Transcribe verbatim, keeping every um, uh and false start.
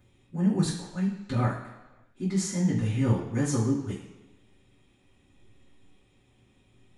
When it was quite dark, he descended the hill resolutely.